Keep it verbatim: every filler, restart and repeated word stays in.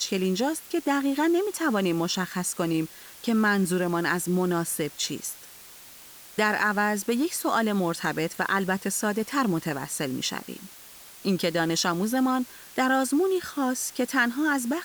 مشکل اینجاست که دقیقاً نمیتوانیم مشخص کنیم که منظورمان از مناسب چیست. در عوض به یک سوال مرتبط و البته ساده تر متوسل میشویم. اینکه دانش آموزمان در آزمونی خاص که تنها از